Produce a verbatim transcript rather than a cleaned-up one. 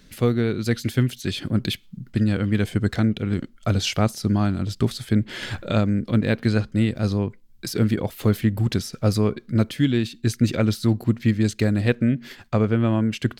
Folge sechsundfünfzig und ich bin ja irgendwie dafür bekannt, alles schwarz zu malen, alles doof zu finden. Ähm, und er hat gesagt, nee, also ist irgendwie auch voll viel Gutes. Also natürlich ist nicht alles so gut, wie wir es gerne hätten, aber wenn wir mal ein Stück